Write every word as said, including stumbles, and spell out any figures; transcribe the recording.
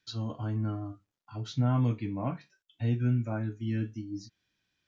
so eine Ausnahme gemacht, eben weil wir die